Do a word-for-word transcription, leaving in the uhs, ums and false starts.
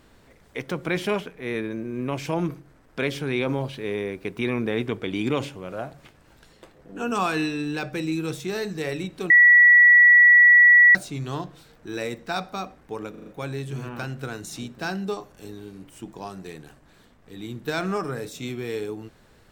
Estos presos eh, no son presos, digamos, eh, que tienen un delito peligroso, ¿verdad? No, no, el, la peligrosidad del delito no, sino la etapa por la cual ellos ah. están transitando en su condena. El interno recibe un